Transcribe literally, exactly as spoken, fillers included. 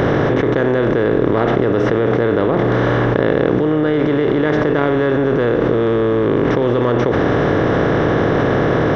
kökenleri de var ya da sebepleri de var. Bununla ilgili ilaç tedavilerinde de çoğu zaman çok